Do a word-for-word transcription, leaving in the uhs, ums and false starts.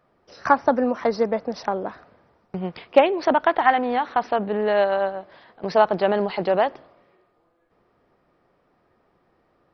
خاصة بالمحجبات إن شاء الله. كاين مسابقات عالمية خاصة بمسابقة جمال المحجبات؟